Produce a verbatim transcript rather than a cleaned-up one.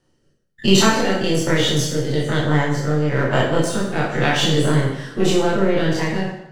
You talked about the inspirations for the different lands earlier, but let's talk about production design. Would you elaborate on Tekka?